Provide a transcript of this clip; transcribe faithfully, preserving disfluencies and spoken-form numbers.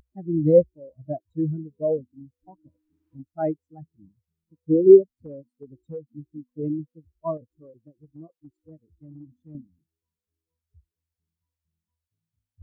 having therefore about two hundred dollars in his pocket, and trade slackening, peculiar terse with a terseness and clearness of oratory that would not discredit General Sherman.